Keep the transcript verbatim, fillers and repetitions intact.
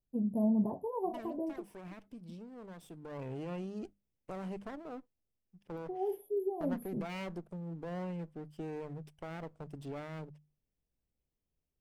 Então não dá pra lavar o É, cabelo então, foi rapidinho o nosso banho. E aí ela reclamou. Falou, depois, toma gente. cuidado com o banho, porque é muito caro a conta de água.